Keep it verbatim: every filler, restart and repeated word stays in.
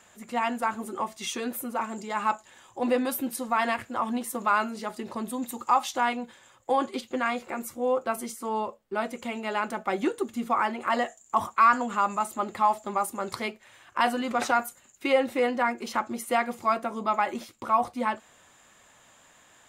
Die kleinen Sachen sind oft die schönsten Sachen, die ihr habt. Und wir müssen zu Weihnachten auch nicht so wahnsinnig auf den Konsumzug aufsteigen. Und ich bin eigentlich ganz froh, dass ich so Leute kennengelernt habe bei YouTube, die vor allen Dingen alle auch Ahnung haben, was man kauft und was man trägt. Also lieber Schatz, vielen, vielen Dank. Ich habe mich sehr gefreut darüber, weil ich brauche die halt